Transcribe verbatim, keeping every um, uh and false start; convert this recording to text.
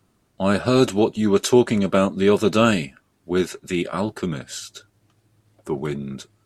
I heard what you were talking about the other day with the alchemist. The wind.